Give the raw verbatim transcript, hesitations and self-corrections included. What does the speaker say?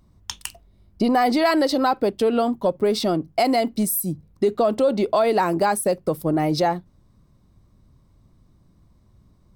The Nigerian National Petroleum Corporation (N N P C) dey control the oil and gas sector for Naija.